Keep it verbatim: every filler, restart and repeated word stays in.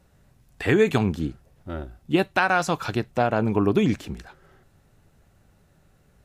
대회 경기에 네. 따라서 가겠다라는 걸로도 읽힙니다.